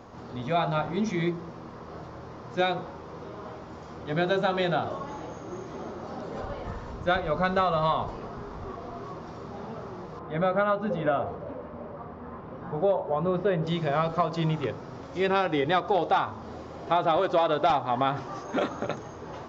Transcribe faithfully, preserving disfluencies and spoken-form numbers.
你就按它允许，这样有没有在上面了？这样有看到了哈？有没有看到自己的？不过网络摄影机可能要靠近一点，因为它的脸要够大，它才会抓得到，好吗？